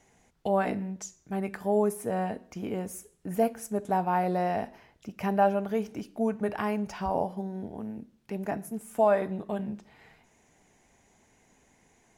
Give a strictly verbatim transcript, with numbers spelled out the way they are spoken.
Und meine Große, die ist sechs mittlerweile, die kann da schon richtig gut mit eintauchen und dem Ganzen folgen. Und